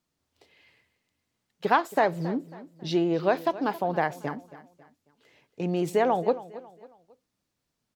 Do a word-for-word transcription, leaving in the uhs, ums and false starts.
Grâce à vous, j'ai refait ma fondation et mes ailes ont repris.